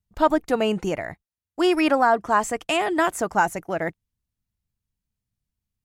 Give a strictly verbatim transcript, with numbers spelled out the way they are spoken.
Public Domain Theater. We read aloud classic and not-so-classic literature.